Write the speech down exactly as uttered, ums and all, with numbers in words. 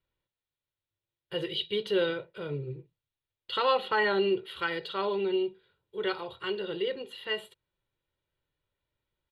Also, ich biete, ähm, Trauerfeiern, freie Trauungen oder auch andere Lebensfeste